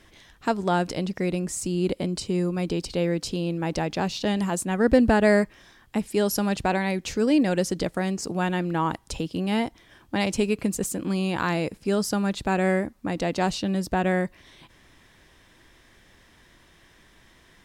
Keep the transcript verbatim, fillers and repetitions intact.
Have loved integrating seed into my day-to-day routine. My digestion has never been better. I feel so much better, and I truly notice a difference when I'm not taking it. When I take it consistently, I feel so much better. My digestion is better.